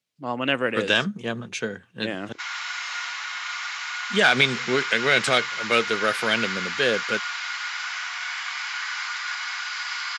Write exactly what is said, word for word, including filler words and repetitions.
Well, whenever it For is. For them? Yeah, I'm not sure. Yeah. It, yeah, I mean, we're, we're going to talk about the referendum in a bit, but